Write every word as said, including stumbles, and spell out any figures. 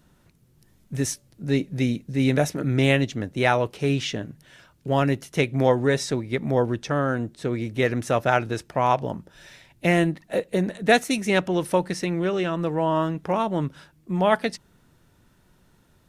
this the the the investment management, the allocation, wanted to take more risk so we get more return, so he could get himself out of this problem. And and that's the example of focusing really on the wrong problem. Markets